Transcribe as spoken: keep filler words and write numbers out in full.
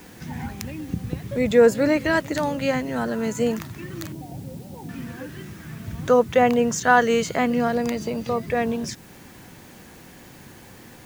videos भी लेकर आती रहूँगी annual amazing top trending stylish annual amazing top trending